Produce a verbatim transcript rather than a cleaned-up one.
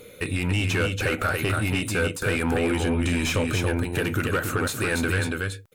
You need your pay packet, you need to pay your mortgage and do your shopping and get a good reference at the end of it.